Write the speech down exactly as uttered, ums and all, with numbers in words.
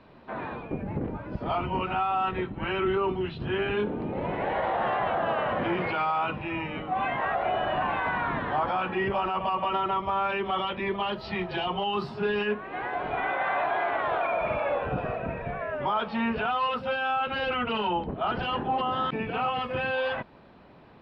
Sanibonani kwero yomuhle. Injani. Magadi wana baba na mai, magadi machinja mose. Machinja ose anerudo. Ajabuwa. Machinja ose.